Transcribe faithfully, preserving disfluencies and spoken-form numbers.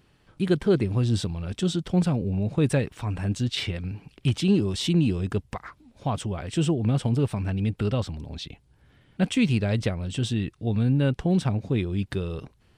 一个特点会是什么呢？就是通常我们会在访谈之前已经有心里有一个靶画出来，就是我们要从这个访谈里面得到什么东西。那具体来讲呢，就是我们呢通常会有一个